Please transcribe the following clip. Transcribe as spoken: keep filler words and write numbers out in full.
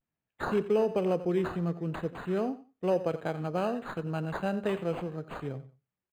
Si plou per la Puríssima Concepció, plou per Carnaval, Setmana Santa i Resurrecció.